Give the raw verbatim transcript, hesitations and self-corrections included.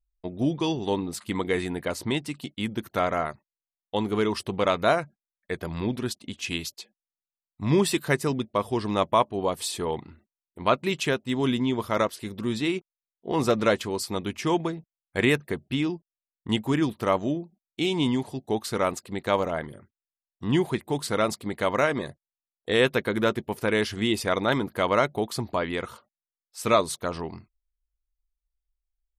Google, лондонские магазины косметики и доктора. Он говорил, что борода — это мудрость и честь. Мусик хотел быть похожим на папу во всем. В отличие от его ленивых арабских друзей, он задрачивался над учебой, редко пил, не курил траву и не нюхал кок с иранскими коврами. Нюхать кок с иранскими коврами — это когда ты повторяешь весь орнамент ковра коксом поверх. Сразу скажу.